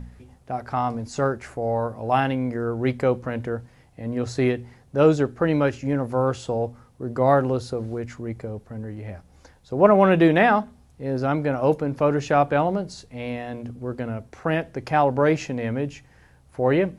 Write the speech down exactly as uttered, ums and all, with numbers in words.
dot com and search for aligning your Ricoh printer, and you'll see it. Those are pretty much universal regardless of which Ricoh printer you have. So what I want to do now is I'm going to open Photoshop Elements, and we're going to print the calibration image for you.